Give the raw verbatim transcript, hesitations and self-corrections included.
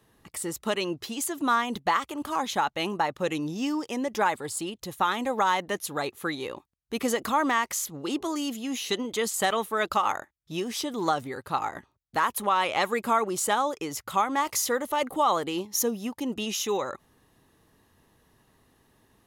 is putting peace of mind back in car shopping by putting you in the driver's seat to find a ride that's right for you. Because at CarMax, we believe you shouldn't just settle for a car. You should love your car. That's why every car we sell is CarMax certified quality, so you can be sure.